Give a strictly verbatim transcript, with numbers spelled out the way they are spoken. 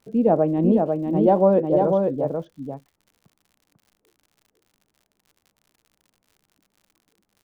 Tira, baina nira, baina nahiago, nahiago erroskiak.